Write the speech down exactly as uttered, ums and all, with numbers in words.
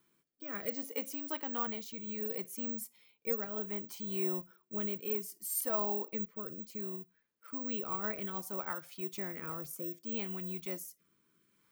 Yeah, it just, it seems like a non-issue to you. It seems irrelevant to you when it is so important to who we are and also our future and our safety. And when you just